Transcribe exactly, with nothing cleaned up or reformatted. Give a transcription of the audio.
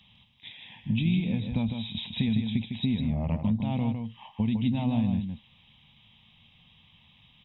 Ĝi estas sciencfikcia rakontaro originala en